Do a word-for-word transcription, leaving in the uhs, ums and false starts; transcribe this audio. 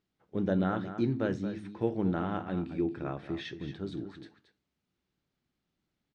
und danach invasiv koronarangiografisch untersucht.